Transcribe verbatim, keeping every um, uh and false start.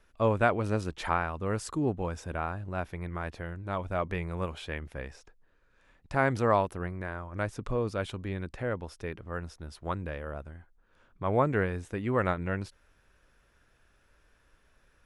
"Oh, that was as a child or a schoolboy," said I, laughing in my turn, not without being a little shamefaced. "Times are altering now, and I suppose I shall be in a terrible state of earnestness one day or other. My wonder is that you are not in earnest."